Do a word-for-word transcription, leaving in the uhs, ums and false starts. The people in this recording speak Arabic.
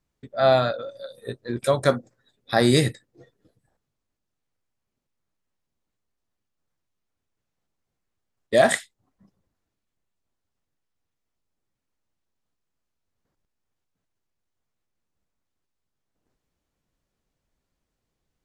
يبقى الكوكب هيهدى. يا اخي،